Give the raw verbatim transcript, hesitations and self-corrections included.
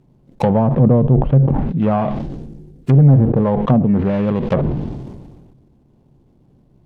kovat odotukset ja ilmeisesti loukkaantumisia ei ollut